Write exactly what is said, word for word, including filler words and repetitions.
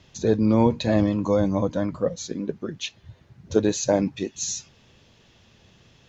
Said no time in going out and crossing the bridge to the sand pits.